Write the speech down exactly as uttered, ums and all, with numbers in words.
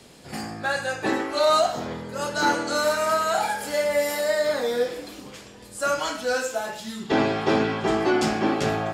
Someone just like you.